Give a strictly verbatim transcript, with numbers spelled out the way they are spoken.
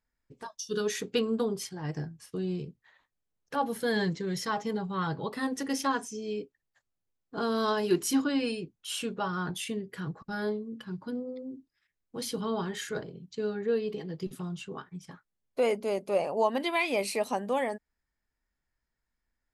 到处都是冰冻起来的，所以大部分就是夏天的话，我看这个夏季，呃，有机会去吧，去坎昆，坎昆，我喜欢玩水，就热一点的地方去玩一下。对对对，我们这边也是很多人